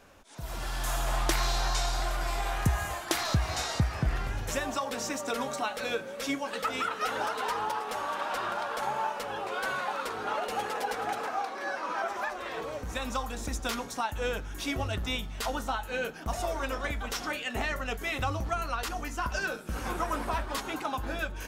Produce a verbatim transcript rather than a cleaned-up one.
Zen's older sister looks like her. She wanted dick. Zen's older sister looks like her. She want a D. I was like her. I saw her in a rave with straightened hair and a beard. I looked round like, yo, is that her? Throwing back and think I'm a perv.